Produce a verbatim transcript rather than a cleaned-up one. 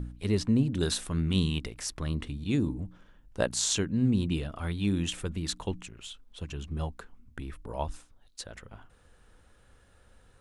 It is needless for me to explain to you that certain media are used for these cultures, such as milk, beef broth, et cetera.